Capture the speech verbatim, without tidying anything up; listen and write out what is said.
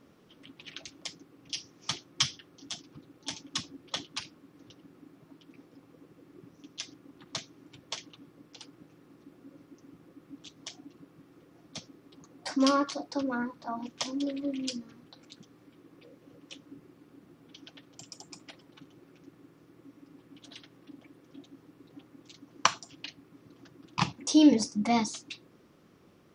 Tomato, tomato, tomato. Team is the best.